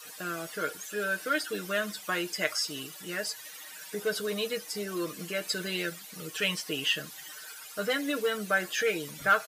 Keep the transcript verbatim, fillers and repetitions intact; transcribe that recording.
uh, first we went by taxi, yes, because we needed to get to the train station. Then we went by train. That